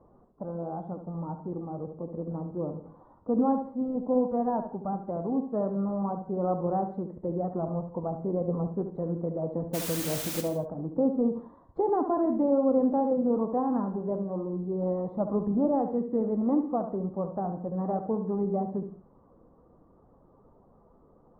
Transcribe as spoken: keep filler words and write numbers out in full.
așa cum afirmă Rospotrebnadzor. Că nu ați fi cooperat cu partea rusă, nu ați elaborat și expediat la Moscova seria de măsuri cerute de aceasta pentru asigurarea calității, ce în afară de orientarea europeană a guvernului și apropierea acestui eveniment foarte important, semnarea acordului de asociere